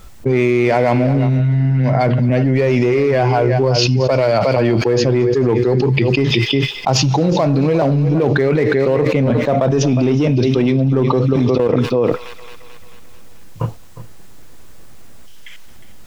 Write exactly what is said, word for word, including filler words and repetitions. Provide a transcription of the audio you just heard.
eh, hagamos un, alguna lluvia de ideas, algo así para, para yo poder salir de este bloqueo, porque es que, es que así como cuando uno le da un bloqueo lector que no es capaz de seguir leyendo, estoy en un bloqueo escritor.